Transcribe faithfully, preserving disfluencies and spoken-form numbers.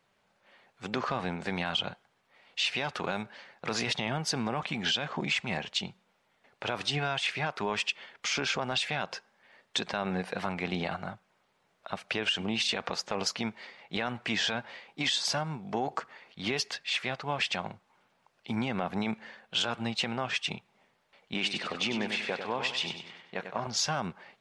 W duchowym wymiarze, światłem rozjaśniającym mroki grzechu i śmierci. Prawdziwa światłość przyszła na świat, czytamy w Ewangelii Jana. A w pierwszym liście apostolskim Jan pisze, iż sam Bóg jest światłością i nie ma w nim żadnej ciemności. Jeśli chodzimy w światłości, jak On sam